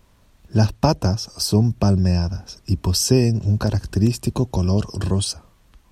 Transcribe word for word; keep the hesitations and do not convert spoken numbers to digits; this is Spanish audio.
Las patas son palmeadas y poseen un característico color rosa.